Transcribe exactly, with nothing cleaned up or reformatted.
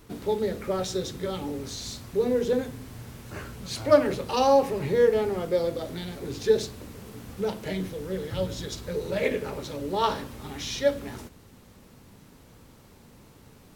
pulled me across this gun with splinters in it. Splinters all from here down to my belly button, and it was just not painful, really. I was just elated. I was alive on a ship now.